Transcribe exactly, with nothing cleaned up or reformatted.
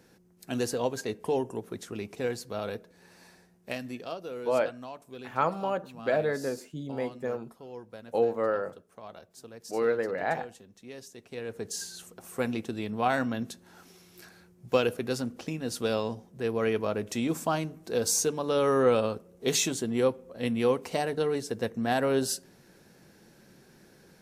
And there's obviously a core group which really cares about it. And the others but are not willing how to much better does he make them the core over of the product? So let's where they were at. Yes, they care if it's friendly to the environment, but if it doesn't clean as well, they worry about it. Do you find uh, similar uh, issues in your in your categories that that matters?